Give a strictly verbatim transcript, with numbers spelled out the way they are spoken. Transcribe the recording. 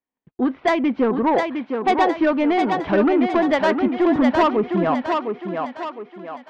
우사이드 지역으로 우사이드 지역으로 해당 지역에는 해당 젊은 유권자가 집중 분포하고 있으며